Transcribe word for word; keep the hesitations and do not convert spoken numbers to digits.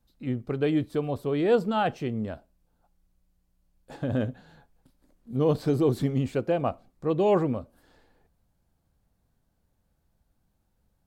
і придають цьому своє значення, ну, це зовсім інша тема. Продовжимо.